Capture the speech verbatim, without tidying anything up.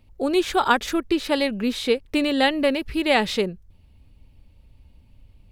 ঊনিশশো আটষট্টি সালের গ্রীষ্মে তিনি লন্ডনে ফিরে আসেন।